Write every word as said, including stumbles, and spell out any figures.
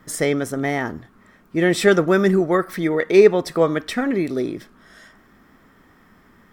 same as a man. You'd ensure the women who work for you are able to go on maternity leave